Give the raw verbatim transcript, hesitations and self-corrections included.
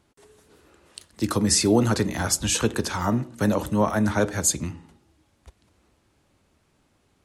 Die Kommission hat den ersten Schritt getan, wenn auch nur einen halbherzigen.